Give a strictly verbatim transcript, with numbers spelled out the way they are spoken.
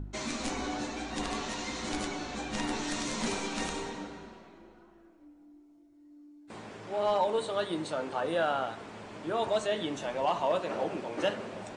哇！我都想喺現場睇啊！如果我嗰時喺現場嘅話，後一定好唔同啫。